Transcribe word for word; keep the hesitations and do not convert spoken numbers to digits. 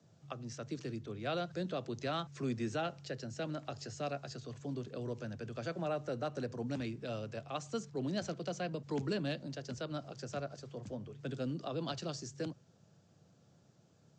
administrativ-teritorială pentru a putea fluidiza ceea ce înseamnă accesarea acestor fonduri europene. Pentru că, așa cum arată datele problemei de astăzi, România s-ar putea să aibă probleme în ceea ce înseamnă accesarea acestor fonduri. Pentru că nu avem același sistem